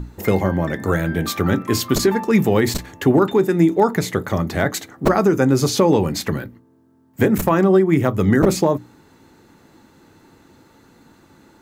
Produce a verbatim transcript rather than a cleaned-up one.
Philharmonic Grand Instrument is specifically voiced to work within the orchestra context rather than as a solo instrument. Then finally we have the Miroslav